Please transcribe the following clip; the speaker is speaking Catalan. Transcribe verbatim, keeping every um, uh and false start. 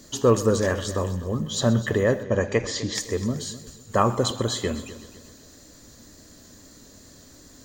Molts dels deserts del món s'han creat per aquests sistemes d'altes pressions.